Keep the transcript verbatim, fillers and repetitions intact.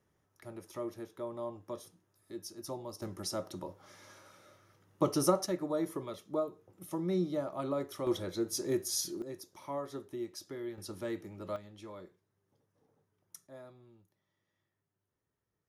kind of throat hit going on, but it's it's almost imperceptible. But does that take away from it? Well, for me, yeah, I like throat hit. It's it's it's part of the experience of vaping that I enjoy. Um,